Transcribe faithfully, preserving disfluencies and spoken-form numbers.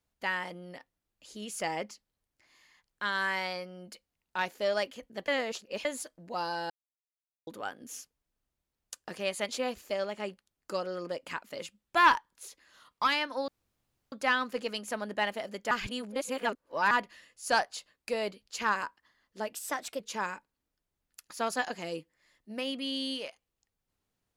than he said. And I feel like the Bushes were old ones. Okay, essentially I feel like I got a little bit catfish. But I am all down for giving someone the benefit of the doubt. He had such good chat. Like, such good chat. So I was like, okay, maybe